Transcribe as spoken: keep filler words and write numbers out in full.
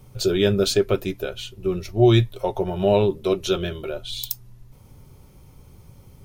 havien de ser petites, d'uns vuit o com a molt dotze membres.